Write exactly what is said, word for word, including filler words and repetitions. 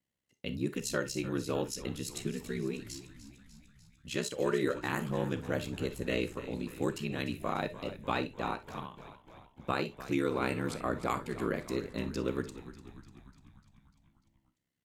And you could start seeing results in just two to three weeks. Just order your at-home impression kit today for only fourteen ninety-five at Byte dot com. Byte clear liners are doctor-directed and delivered